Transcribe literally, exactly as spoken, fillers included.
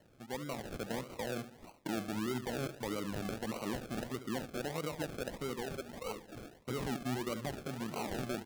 نجمع الصباح اه وبالليل بقى بدل ما مثلا خلصنا رحلة اليخت وراها رحلة صباحية ده هياخد مجالاتهم من أعراضهم